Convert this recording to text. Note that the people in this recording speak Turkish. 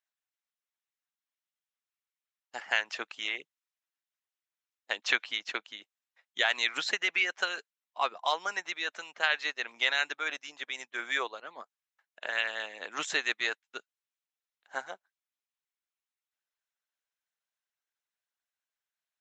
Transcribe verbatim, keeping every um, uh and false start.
Çok iyi. Çok iyi, çok iyi. Yani Rus edebiyatı, abi Alman edebiyatını tercih ederim. Genelde böyle deyince beni dövüyorlar ama eee, Rus edebiyatı. Hı hı.